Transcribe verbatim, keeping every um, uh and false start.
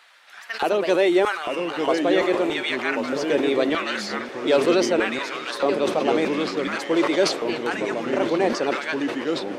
Ara el que dèiem, l'espai aquest on hi havia cartes i banyoles i els dos escenaris contra els parlaments polítiques reconeixen polítiques